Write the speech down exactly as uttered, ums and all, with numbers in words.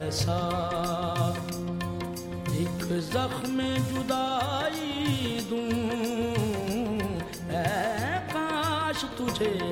ऐसा एक जख्म जुदाई दूं, ऐ काश तुझे